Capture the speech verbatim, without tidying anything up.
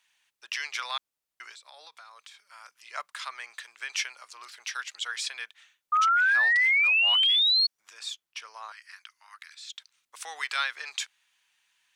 The June-July issue is all about uh, the upcoming convention of the Lutheran Church Missouri Synod, which will be held in Milwaukee this July and August. Before we dive into